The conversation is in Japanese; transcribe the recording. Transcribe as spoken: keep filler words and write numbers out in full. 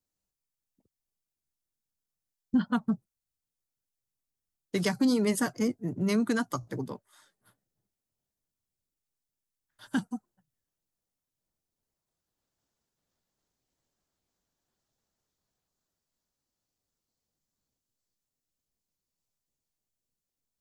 で、逆に目ざ、え、眠くなったってこと？